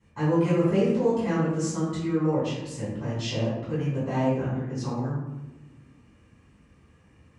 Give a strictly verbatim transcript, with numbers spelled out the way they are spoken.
"I will give a faithful account of the sum to your Lordship," said Planchet, putting the bag under his arm.